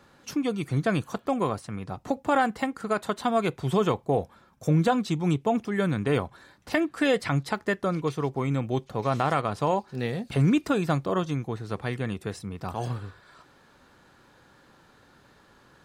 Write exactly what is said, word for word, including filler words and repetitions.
충격이 굉장히 컸던 것 같습니다. 폭발한 탱크가 처참하게 부서졌고 공장 지붕이 뻥 뚫렸는데요. 탱크에 장착됐던 것으로 보이는 모터가 날아가서 네. 백 미터 이상 떨어진 곳에서 발견이 됐습니다. 어휴.